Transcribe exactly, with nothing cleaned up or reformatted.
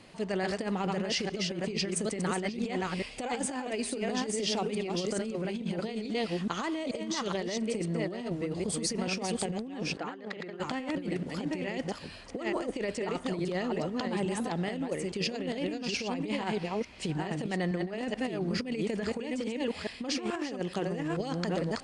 في الختام عبد الرشيد في جلسة علنية ترأسها رئيس المجلس الشعبي الوطني إبراهيم بوغالي على انشغالات النواب بخصوص مشروع القانون المتعلق بالوقاية من المخدرات والمؤثرات العقلية ومنع الاستعمال والاتجار غير المشروع بها، فيما ثمن النواب ومجمل تدخلاتهم مشروع هذا القانون وقدر